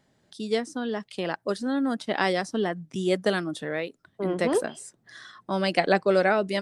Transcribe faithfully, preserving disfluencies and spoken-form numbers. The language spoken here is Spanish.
Aquí ya son las que las ocho de la noche, allá son las diez de la noche, right? En uh-huh. Texas. Oh my God, la Colorado bien